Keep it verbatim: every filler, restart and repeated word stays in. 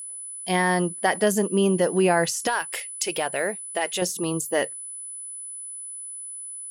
And that doesn't mean that we are stuck together. That just means that